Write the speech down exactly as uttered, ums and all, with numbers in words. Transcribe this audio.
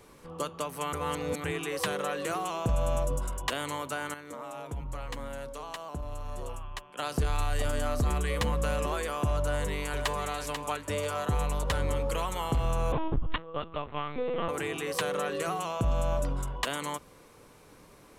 Todo esto fue un reel y cerrar yo, de no tener nada, comprarme de todo. Gracias a Dios ya salimos del hoyo. Tenía el corazón partido, ahora lo tengo en cromo. Todo esto fue un reel y cerrar yo, de no